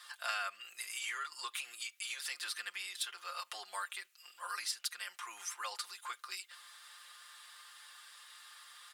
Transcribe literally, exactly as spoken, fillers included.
Um, you're looking, you, you think there's going to be sort of a, a bull market, or at least it's going to improve relatively quickly.